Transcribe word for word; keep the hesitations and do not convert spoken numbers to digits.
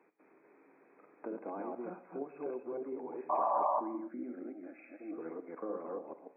The diver also will be revealing a shimmering pearl